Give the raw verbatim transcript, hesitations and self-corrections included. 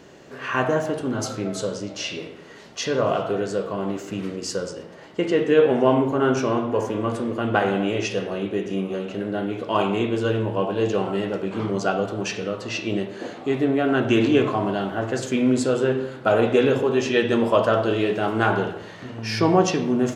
هدفتون از فیلمسازی چیه؟ چرا عبدالرضا کاهانی فیلم میسازه؟ یک عده عنوان میکنن شما با فیلماتون میخواین بیانیه اجتماعی بدین یا اینکه نمیدونم یک آینه بذارین مقابل جامعه و بگین معضلات و مشکلاتش اینه. یه عده میگن نه دلیه، کاملا هر کس فیلم میسازه برای دل خودش، یه عده مخاطب داره یه عده هم نداره. شما چگونه